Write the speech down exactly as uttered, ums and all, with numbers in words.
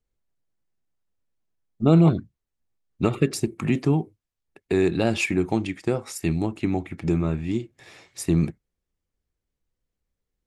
Non, non. Non, en fait, c'est plutôt, euh, là, je suis le conducteur, c'est moi qui m'occupe de ma vie. C'est